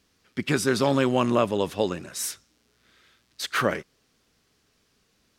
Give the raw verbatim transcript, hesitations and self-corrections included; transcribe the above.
Because there's only one level of holiness. It's Christ.